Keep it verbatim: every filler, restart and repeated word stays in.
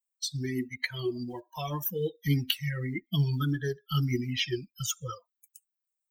may become more powerful and carry unlimited ammunition as well.